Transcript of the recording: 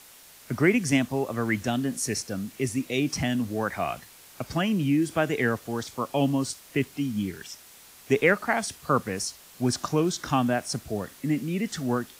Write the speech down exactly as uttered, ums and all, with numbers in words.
A great example of a redundant system is the A ten Warthog, a plane used by the Air Force for almost fifty years. The aircraft's purpose was close combat support, and it needed to work